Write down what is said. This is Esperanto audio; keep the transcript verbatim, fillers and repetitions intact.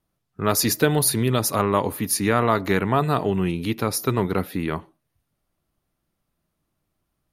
La sistemo similas al la oficiala germana unuigita stenografio.